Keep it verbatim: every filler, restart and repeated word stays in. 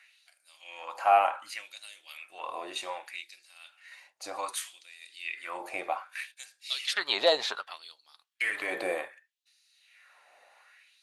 然后他以前我跟他有玩过，我就希望我可以跟他最后处的也也也 OK 吧。是你认识的朋友吗？对对对。